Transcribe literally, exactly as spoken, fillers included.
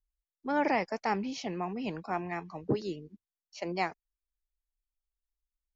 เมื่อไหร่ก็ตามที่ฉันมองไม่เห็นความงามของผู้หญิง ฉันอยาก